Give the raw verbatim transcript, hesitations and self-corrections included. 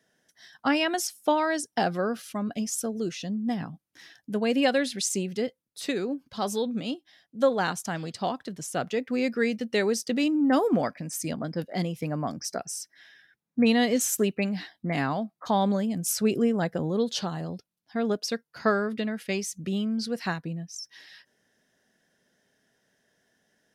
I am as far as ever from a solution now. The way the others received it, too, puzzled me. The last time we talked of the subject, we agreed that there was to be no more concealment of anything amongst us. Mina is sleeping now, calmly and sweetly like a little child. Her lips are curved and her face beams with happiness.